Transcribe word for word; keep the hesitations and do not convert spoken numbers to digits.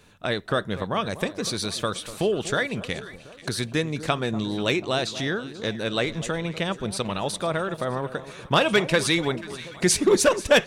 I, correct me if I'm wrong, I think this is his first full training camp. Because didn't he come in late last year, and late in training camp when someone else got hurt, if I remember correctly? Might have been because he, when, he was on that